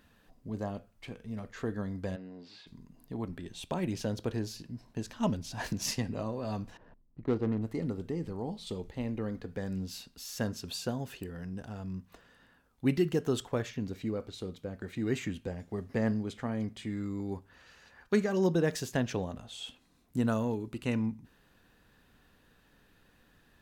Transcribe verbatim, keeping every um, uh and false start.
without, you know, triggering Ben's, it wouldn't be his spidey sense, but his his common sense, you know, um, because, I mean, at the end of the day, they're also pandering to Ben's sense of self here, and um, we did get those questions a few episodes back, or a few issues back, where Ben was trying to, well, he got a little bit existential on us, you know, it became...